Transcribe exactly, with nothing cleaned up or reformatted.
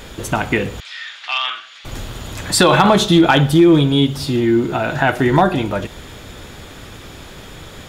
it's not good. Um, so how much do you ideally need to uh, have for your marketing budget?